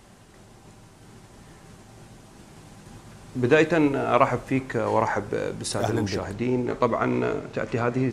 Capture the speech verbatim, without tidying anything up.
بداية أرحب فيك وأرحب بالسادة المشاهدين. طبعا تأتي هذه